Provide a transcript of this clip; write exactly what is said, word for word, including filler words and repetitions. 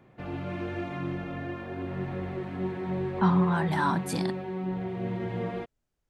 哦，了解。